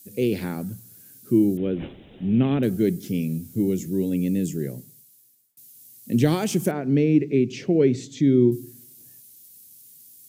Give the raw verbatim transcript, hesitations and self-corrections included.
Ahab, who was not a good king who was ruling in Israel. And Jehoshaphat made a choice to